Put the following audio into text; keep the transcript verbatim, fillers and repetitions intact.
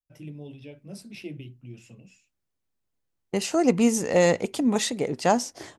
tatili mi olacak? Nasıl bir şey bekliyorsunuz? Ya şöyle biz e, Ekim başı geleceğiz.